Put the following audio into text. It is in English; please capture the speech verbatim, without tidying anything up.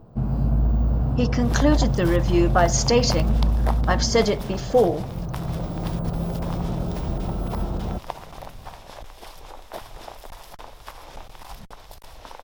He concluded the review by stating, "I've said it before.